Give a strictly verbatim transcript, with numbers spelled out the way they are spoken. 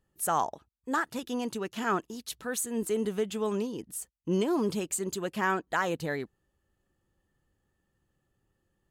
It's all, not taking into account each person's individual needs. Noom takes into account dietary